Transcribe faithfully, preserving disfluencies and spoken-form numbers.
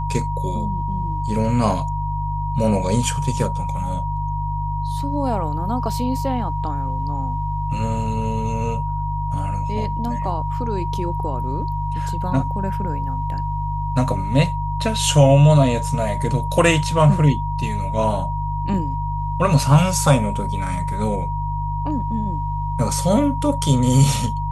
結構、うんうん。いろんなものが印象的やったんかな。そうやろうな。なんか新鮮やったんやろうな。うーん。なるほどえ、なんね。か古い記憶ある？一番な、これ古いな、みたいな。なんかめっちゃしょうもないやつなんやけど、これ一番うん。古いっていうのが、うん。俺もさんさいの時なんやけど、うんうん。なんかその時に